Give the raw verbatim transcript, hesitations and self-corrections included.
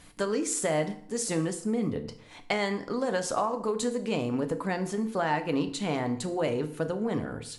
The least said, the soonest mended, and let us all go to the game with the crimson flag in each hand to wave for the winners.